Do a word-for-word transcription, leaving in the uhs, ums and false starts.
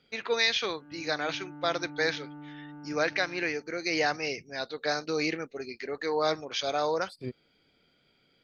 ir con eso y ganarse un par de pesos. Igual, Camilo, yo creo que ya me, me va tocando irme porque creo que voy a almorzar ahora. Sí.